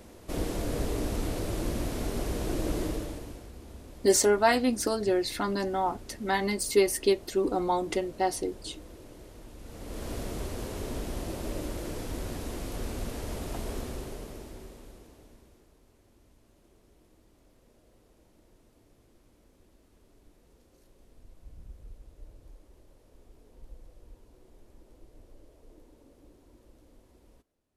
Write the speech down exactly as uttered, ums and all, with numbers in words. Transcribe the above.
The surviving soldiers from the north managed to escape through a mountain passage.